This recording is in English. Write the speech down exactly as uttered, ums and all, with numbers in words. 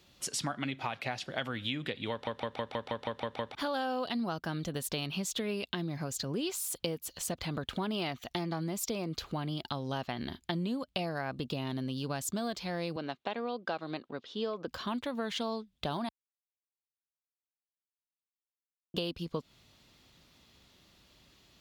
It's a Smart Money Podcast wherever you get your por, por, por, por, por, por, por, por. Hello and welcome to This Day in History. I'm your host, Elise. It's September twentieth, and on this day in twenty eleven, a new era began in the U S military when the federal government repealed the controversial Don't Ask Gay People